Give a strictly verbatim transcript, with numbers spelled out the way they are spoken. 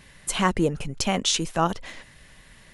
Happy and content, she thought.